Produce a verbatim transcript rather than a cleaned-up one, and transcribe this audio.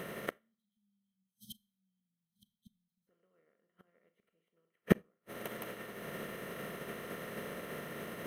lawyer and higher educational entrepreneur.